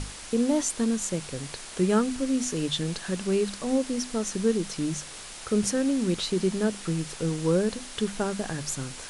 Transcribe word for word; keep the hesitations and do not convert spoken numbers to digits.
In less than a second, the young police agent had waived all these possibilities, concerning which he did not breathe a word to Father Absinthe.